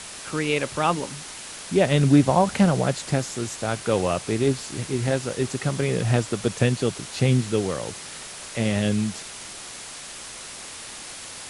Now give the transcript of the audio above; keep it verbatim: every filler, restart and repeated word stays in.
create a problem. Yeah, and we've all kind of watched Tesla's stock go up. It is, it has, a, it's a company that has the potential to change the world, and